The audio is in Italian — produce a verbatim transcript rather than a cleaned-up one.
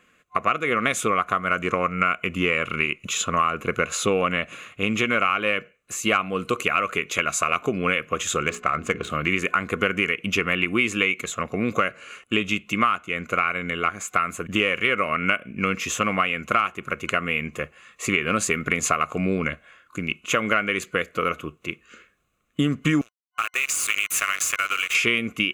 A parte che non è solo la camera di Ron e di Harry, ci sono altre persone e in generale sia molto chiaro che c'è la sala comune e poi ci sono le stanze che sono divise, anche per dire i gemelli Weasley, che sono comunque legittimati a entrare nella stanza di Harry e Ron, non ci sono mai entrati praticamente, si vedono sempre in sala comune, quindi c'è un grande rispetto tra tutti. In più adesso iniziano a essere adolescenti